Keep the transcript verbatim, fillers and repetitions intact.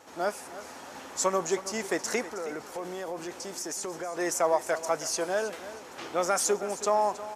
neuf. Son objectif est triple. Le premier objectif, c'est sauvegarder les savoir-faire traditionnels. Dans un second temps,